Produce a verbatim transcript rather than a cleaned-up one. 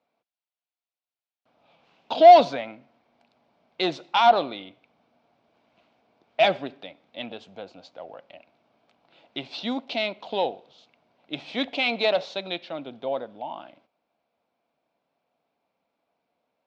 Closing is utterly everything in this business that we're in. If you can't close, if you can't get a signature on the dotted line,